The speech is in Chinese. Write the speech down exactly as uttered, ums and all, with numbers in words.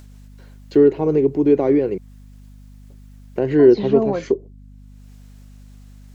就是他们那个部队大院里。但是他说他手。